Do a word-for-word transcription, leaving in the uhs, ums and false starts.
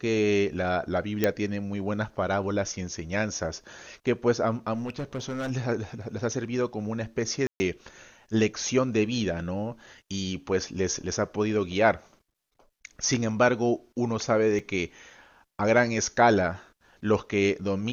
que la, la Biblia tiene muy buenas parábolas y enseñanzas, que pues a, a muchas personas les ha, les ha servido como una especie de lección de vida, ¿no? Y pues les, les ha podido guiar. Sin embargo, uno sabe de que a gran escala los que dominan